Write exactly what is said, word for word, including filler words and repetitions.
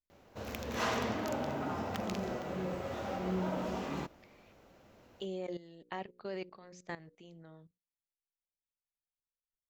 El arco de Constantino.